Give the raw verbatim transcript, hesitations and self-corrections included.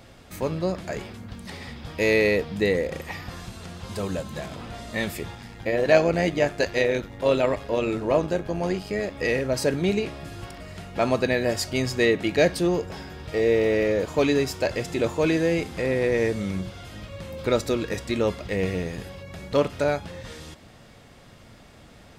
Fondo, ahí. Eh, de Double Down. En fin. Eh, Dragonite ya está. Eh, all, all Rounder, como dije. Eh, va a ser melee. Vamos a tener las skins de Pikachu. Eh, Holiday estilo Holiday. Eh, Crustle estilo eh, torta.